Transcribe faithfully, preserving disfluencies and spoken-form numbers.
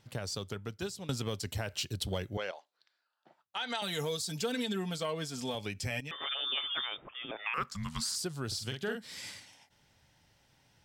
podcast out there, but this one is about to catch its white whale. I'm Al, your host, and joining me in the room as always is lovely Tanya and the vociferous Victor.